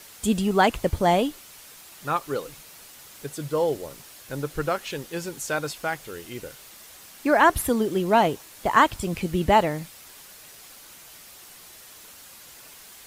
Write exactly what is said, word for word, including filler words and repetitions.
Did you like the play? Not really. It's a dull one, and the production isn't satisfactory either. You're absolutely right. The acting could be better.